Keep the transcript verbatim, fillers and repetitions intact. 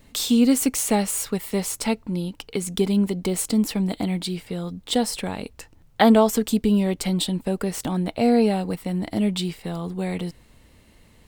Key to success with this technique is getting the distance from the energy field just right, and also keeping your attention focused on the area within the energy field where it is.